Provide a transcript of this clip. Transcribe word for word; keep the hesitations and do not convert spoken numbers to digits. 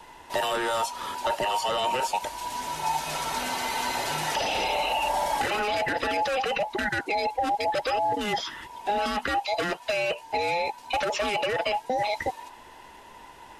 Vaya, apaga la mesa. Hola, ¿qué tal? ¿Qué tal?